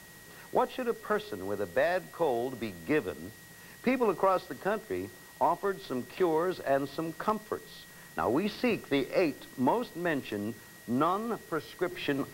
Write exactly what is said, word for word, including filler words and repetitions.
What should a person with a bad cold be given? People across the country offered some cures and some comforts. Now, we seek the eight most mentioned non-prescription